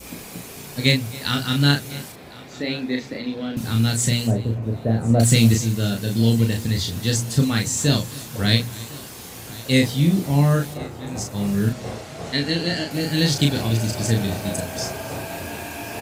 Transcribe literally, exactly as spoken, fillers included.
Again, I, I'm not saying this to anyone. I'm not saying like this is that. I'm not saying this is the, the global definition. Just to myself, right? If you are a business owner, and, and, and, and let's just keep it obviously specific to details.